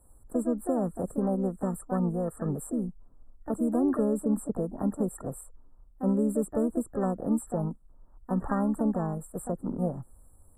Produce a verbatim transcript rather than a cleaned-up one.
'Tis observed that he may live thus one year from the sea, but he then grows insipid and tasteless, and loses both his blood and strength, and pines and dies the second year.